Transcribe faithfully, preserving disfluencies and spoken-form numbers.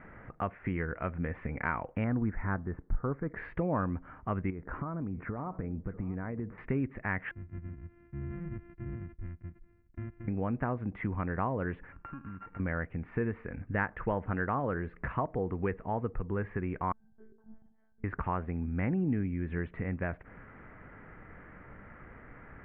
of fear of missing out. And we've had this perfect storm of the economy dropping, but the United States actually one thousand two hundred dollars to each American citizen. That twelve hundred dollars, coupled with all the publicity on, is causing many new users to invest